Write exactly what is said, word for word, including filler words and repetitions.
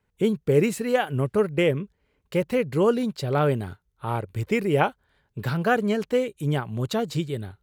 ᱤᱧ ᱯᱮᱨᱤᱥ ᱨᱮᱭᱟᱜ ᱱᱚᱴᱚᱨ dam cathedral ᱤᱧ ᱪᱟᱞᱟᱣ ᱮᱱᱟ ᱟᱨ ᱵᱷᱤᱛᱤᱨ ᱨᱮᱭᱟᱜ ᱜᱷᱟᱸᱜᱚᱨ ᱧᱮᱞᱛᱮ ᱤᱧᱟᱹᱜ ᱢᱚᱪᱟ ᱡᱷᱤᱡ ᱮᱱᱟ ᱾